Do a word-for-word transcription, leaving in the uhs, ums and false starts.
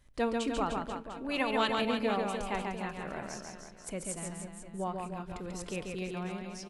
Don't, don't you bother. bother. We don't, we don't want any girls attacking after us, said Sam, walking off to escape the annoyance.